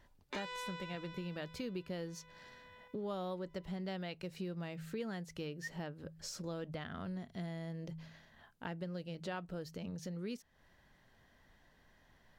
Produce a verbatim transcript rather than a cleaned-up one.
That's something I've been thinking about too, because, well, with the pandemic, a few of my freelance gigs have slowed down, and I've been looking at job postings and re-